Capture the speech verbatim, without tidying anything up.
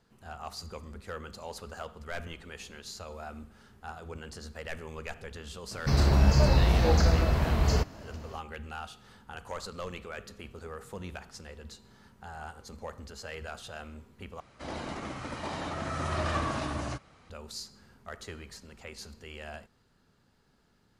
uh, Office of Government Procurement, also with the help of the Revenue Commissioners. So um, uh, I wouldn't anticipate everyone will get their digital cert today. A little bit longer than that. And of course, it'll only go out to people who are fully vaccinated. Uh, it's important to say that um, people dose are two weeks in the case of the uh,